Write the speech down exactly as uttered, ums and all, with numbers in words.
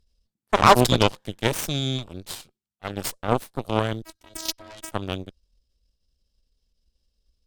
Haben die noch gegessen und alles aufgeräumt. Ganz stolz, haben dann